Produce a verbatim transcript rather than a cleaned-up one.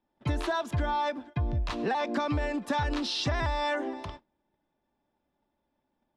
To subscribe, like, comment and share.